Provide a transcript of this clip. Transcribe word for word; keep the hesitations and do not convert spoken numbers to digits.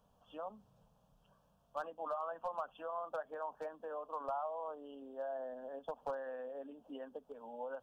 Manipularon la información, trajeron gente de otro lado y eh, eso fue el incidente que hubo.